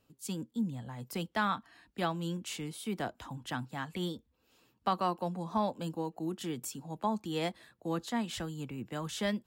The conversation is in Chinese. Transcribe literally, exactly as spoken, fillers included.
近一年来最大，表明持续的通胀压力。报告公布后，美国股指期货暴跌，国债收益率飙升，